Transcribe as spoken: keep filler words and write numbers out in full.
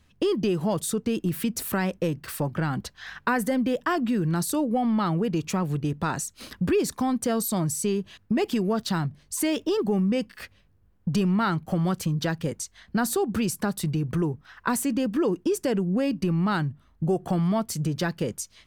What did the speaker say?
e dey hot sotey e fit fry egg for ground. As dem dey argue, na so one man wey dey travel dey pass. Breeze come tell son say make e watch am, say e go make the man comot im jacket. Na so breeze start to dey blow. As e dey blow, instead wey the man go comot the jacket,